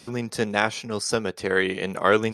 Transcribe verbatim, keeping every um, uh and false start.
Arlington National Cemetery in Arlington,